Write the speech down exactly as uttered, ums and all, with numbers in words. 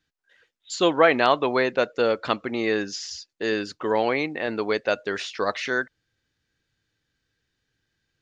So right now, the way that the company is is growing and the way that they're structured